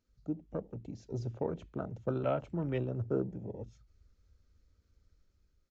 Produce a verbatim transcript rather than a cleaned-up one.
Good properties as a forage plant for large mammalian herbivores.